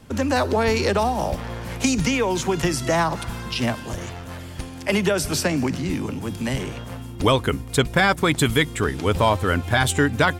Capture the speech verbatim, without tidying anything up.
with them that way at all. He deals with his doubt gently. And he does the same with you and with me. Welcome to Pathway to Victory with author and pastor Doctor